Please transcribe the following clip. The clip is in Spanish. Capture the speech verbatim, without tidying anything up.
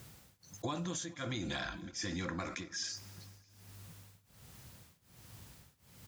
¿Cuándo se camina, señor Marqués?